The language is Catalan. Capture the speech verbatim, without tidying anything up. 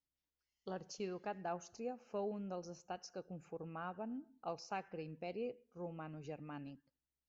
L'arxiducat d'Àustria fou un dels estats que conformaven el Sacre Imperi Romanogermànic.